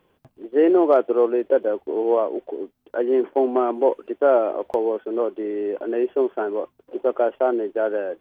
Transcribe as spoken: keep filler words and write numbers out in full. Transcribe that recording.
Zeno got related a yin from my boat, the car, of course, not the nation sign, the Kasan is